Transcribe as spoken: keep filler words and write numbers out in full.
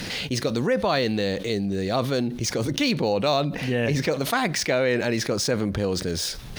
He's got the ribeye in the in the oven. He's got the keyboard on. Yeah. He's got the fags going, and he's got seven pilsners.